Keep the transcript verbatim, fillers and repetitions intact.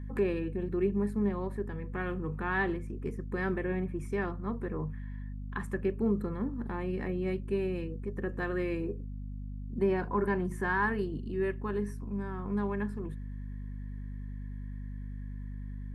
que, que el turismo es un negocio también para los locales y que se puedan ver beneficiados, ¿no? Pero ¿hasta qué punto, no? Ahí, ahí hay que, que tratar de, de organizar y, y ver cuál es una, una buena solución.